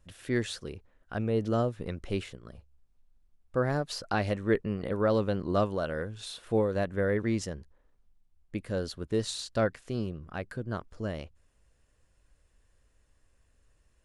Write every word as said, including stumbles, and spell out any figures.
fiercely, I made love impatiently. Perhaps I had written irrelevant love letters for that very reason, because with this stark theme I could not play.